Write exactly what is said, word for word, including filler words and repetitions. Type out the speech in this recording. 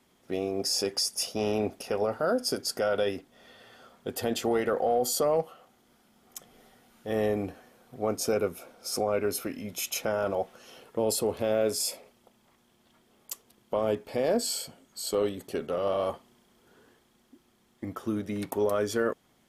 being sixteen kilohertz. It's got a attenuator also, and one set of sliders for each channel. It also has bypass, so you could uh, include the equalizer.